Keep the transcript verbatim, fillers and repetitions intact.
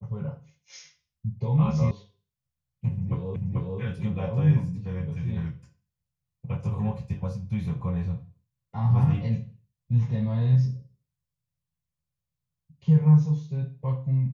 afuera. Ah, no. Entonces, Dios, Dios, Pero es que un gato Dios, es diferente, sí. El gato como que tiene más intuición con eso. Más Ajá, limpio. el, el tema es, ¿qué raza usted va a, com-